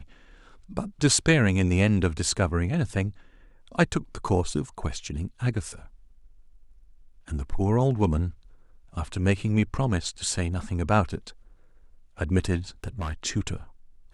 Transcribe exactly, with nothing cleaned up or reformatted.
But despairing in the end of discovering anything, I took the course of questioning Agatha. And the poor old woman, after making me promise to say nothing about it, admitted that my tutor